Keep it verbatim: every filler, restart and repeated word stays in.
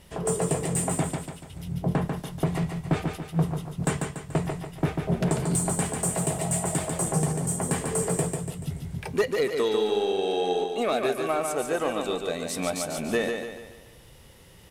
で、えっと今レゾナンスがゼロの状態にしましたんで、